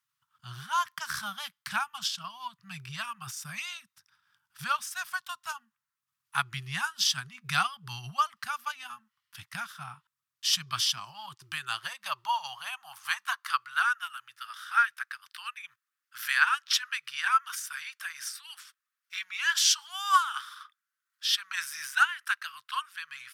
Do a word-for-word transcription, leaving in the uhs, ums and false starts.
רק אחרי כמה שעות מגיעה משאית ואוספת אותם. הבניין שאני גר בו הוא על קו הים, וככה שבשעות בין הרגע בו עורם עובד הקבלן על המדרכה את הקרטונים, ועד שמגיעה משאית האיסוף, אם יש רוח שמזיזה את הקרטון ומעיפה